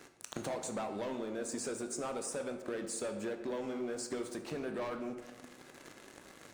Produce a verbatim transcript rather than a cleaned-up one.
He talks about loneliness. He says it's not a seventh grade subject. Loneliness goes to kindergarten.